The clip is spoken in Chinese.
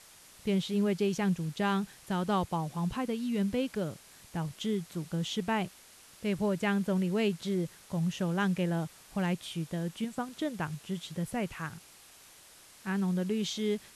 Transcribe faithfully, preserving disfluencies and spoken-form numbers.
便是因为这一项主张遭到保皇派的议员杯葛，导致阻隔失败，被迫将总理位置拱手让给了后来取得军方政党支持的塞塔。阿农的律师